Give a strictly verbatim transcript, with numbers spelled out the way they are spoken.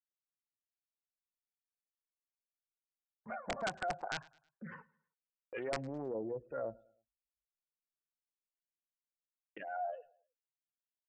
Ella muda, ya está. Ya,